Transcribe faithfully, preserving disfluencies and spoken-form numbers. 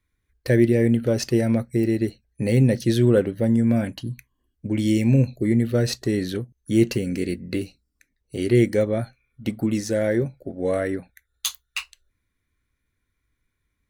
ttabi lya yunivasite ya Makerere, naye nakizuula luvannyuma nti buli emu ku yunivasite ezo yeetengeredde era egaba diguli zaayo ku bwayo.